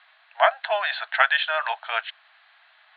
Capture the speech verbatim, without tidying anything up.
Mantou is a traditional local